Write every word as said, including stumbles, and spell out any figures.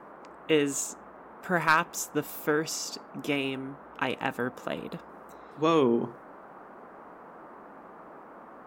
is perhaps the first game I ever played. Whoa.